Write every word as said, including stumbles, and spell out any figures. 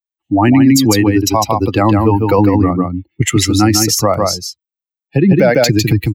winding its way to the top of the downhill gully run, which was a nice surprise. Heading back to the